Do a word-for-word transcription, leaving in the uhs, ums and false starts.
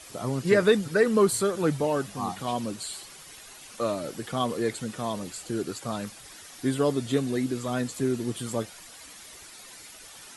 I want yeah, they they most certainly borrowed from Watch. the comics, uh, the com the X-Men comics too. At this time, these are all the Jim Lee designs too, which is like